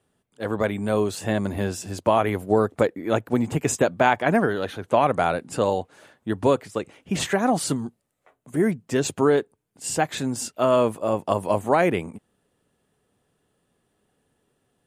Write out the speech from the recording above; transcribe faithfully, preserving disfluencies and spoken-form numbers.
everybody knows him and his his body of work. But like when you take a step back, I never actually thought about it until your book. It's like he straddles some very disparate sections of of of, of writing.